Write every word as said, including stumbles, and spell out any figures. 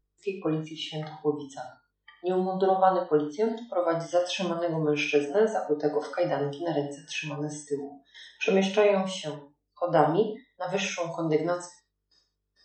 Policji w Świętochłowicach. Nieumundurowany policjant prowadzi zatrzymanego mężczyznę zakutego w kajdanki na ręce trzymane z tyłu. Przemieszczają się chodami na wyższą kondygnację